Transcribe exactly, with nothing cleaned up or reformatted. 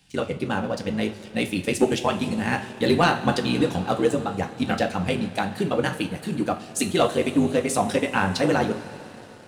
ที่เราเห็นขึ้นมาไม่ว่าจะเป็นในในฟีด Facebook โดยเฉพาะยิ่งนะฮะอย่าลืมว่ามันจะมีเรื่องของอัลกอริทึมบางอย่างที่มันจะทำให้มีการขึ้นมาบนหน้าฟีดเนี่ยขึ้นอยู่กับสิ่งที่เราเคยไปดูเคยไปส่องเคยไปอ่านใช้เวลาอยู่